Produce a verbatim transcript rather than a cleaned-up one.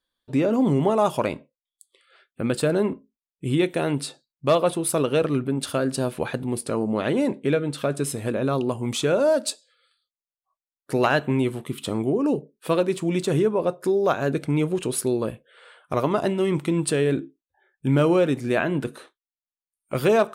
ديالهم هما الاخرين. فمثلا هي كانت باغا توصل غير لبنت خالتها في واحد المستوى معين، الا بنت خالتها سهل عليها الله ومشات طلعت النيفو كيف تنقولوا، فغادي تولي حتى هي باغا تطلع هذاك النيفو توصل ليه، رغم انه يمكن نتايا الموارد اللي عندك غير